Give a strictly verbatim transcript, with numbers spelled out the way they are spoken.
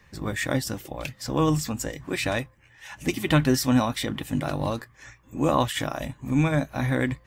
We're shy so far. So what will this one say? We're shy. I think if you talk to this one, he'll actually have different dialogue. We're all shy. Remember I heard